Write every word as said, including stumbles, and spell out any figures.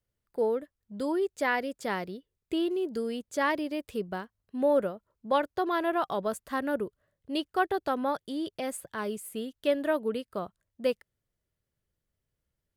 Code ଦୁଇ ଚାରି ଚାରି ତିନି ଦୁଇ ଚାରି ରେ ଥିବା ମୋର ବର୍ତ୍ତମାନର ଅବସ୍ଥାନରୁ ନିକଟତମ ଇଏସ୍ଆଇସି କେନ୍ଦ୍ରଗୁଡ଼ିକ ଦେଖ ।